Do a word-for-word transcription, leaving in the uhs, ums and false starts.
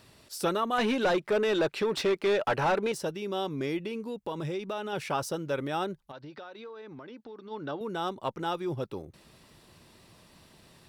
સનામાહી લાઇકને લખ્યું છે કે અઢારમી સદીમાં મેઈડિંગુ પમહેઇબાના શાસન દરમિયાન અધિકારીઓએ મણિપુરનું નવું નામ અપનાવ્યું હતું.